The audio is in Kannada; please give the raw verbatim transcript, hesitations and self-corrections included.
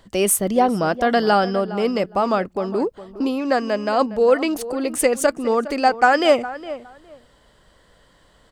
ಮತ್ತೆ ಸರಿಯಾಗಿ ಮಾತಾಡಲ್ಲ ಅನ್ನೋದ್ನೇ ನೆಪ ಮಾಡ್ಕೊಂಡು ನೀವ್ ನನ್ನನ್ನ ಬೋರ್ಡಿಂಗ್ ಸ್ಕೂಲಿಗೆ ಸೇರ್ಸಕ್ ನೋಡ್ತಿಲ್ಲ ತಾನೇ?